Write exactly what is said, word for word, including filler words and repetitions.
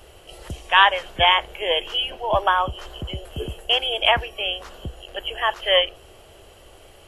God is that good. He will allow you to do any and everything, but you have to